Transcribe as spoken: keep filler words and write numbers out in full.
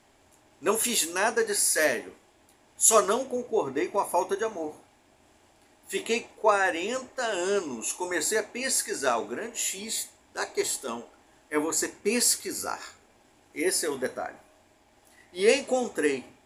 Não fiz nada de sério. Só não concordei com a falta de amor. Fiquei quarenta anos, comecei a pesquisar. O grande X da questão é você pesquisar. Esse é o detalhe. E encontrei